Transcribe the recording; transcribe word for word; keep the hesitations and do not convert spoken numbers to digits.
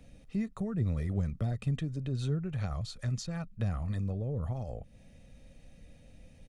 He accordingly went back into the deserted house and sat down in the lower hall.